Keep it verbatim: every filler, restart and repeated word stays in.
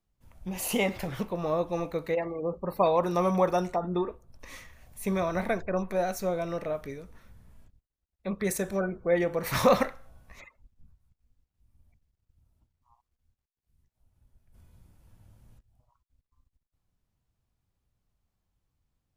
Me siento como, como que, ok, amigos, por favor, no me muerdan tan duro. Si me van a arrancar un pedazo, háganlo rápido. Empiece por el cuello, por favor.